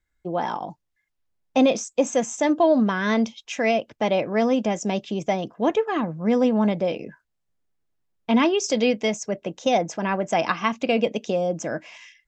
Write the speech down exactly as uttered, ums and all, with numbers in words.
well. And it's it's a simple mind trick, but it really does make you think, what do I really want to do? And I used to do this with the kids when I would say, I have to go get the kids, or